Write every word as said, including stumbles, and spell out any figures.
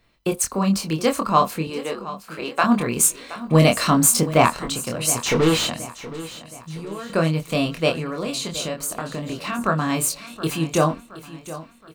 it's going to be difficult for you to create boundaries when it comes to that particular situation. You're going to think that your relationships are going to be compromised if you don't, if you don't